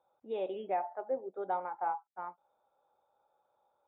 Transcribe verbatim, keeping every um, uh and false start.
Ieri il gatto ha bevuto da una tazza.